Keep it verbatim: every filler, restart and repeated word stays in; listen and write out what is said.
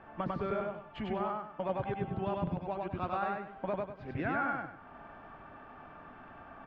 Ma soeur, tu vois, on va prier pour toi, pour pouvoir du travail. On va... C'est bien.